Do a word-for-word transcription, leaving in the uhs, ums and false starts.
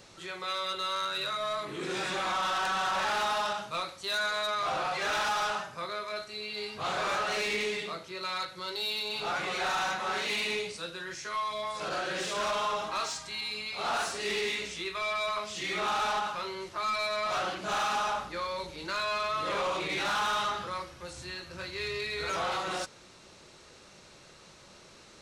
युज्यमानाय भक्त्या भगवती अखिलात्मनि सदृशो अस्ति शिव पंथा योगिना प्रसिद्धये